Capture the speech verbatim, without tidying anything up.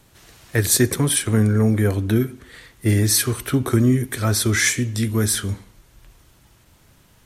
Elle s'étend sur une longueur de et est surtout connue grâce aux chutes d'Iguaçu.